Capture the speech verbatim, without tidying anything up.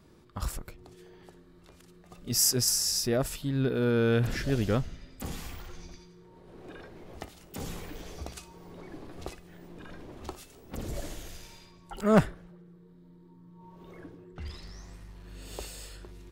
Ach, fuck. Ist es sehr viel äh, schwieriger. Ah.